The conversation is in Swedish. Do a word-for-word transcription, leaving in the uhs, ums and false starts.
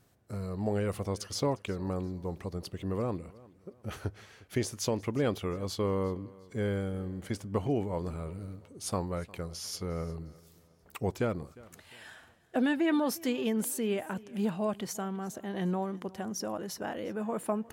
Uh, många gör fantastiska saker, men de pratar inte så mycket med varandra. Finns det ett sådant problem, tror du? Alltså, uh, finns det ett behov av den här samverkans uh, åtgärderna? Ja, men vi måste inse att vi har tillsammans en enorm potential i Sverige. Vi har fantastiska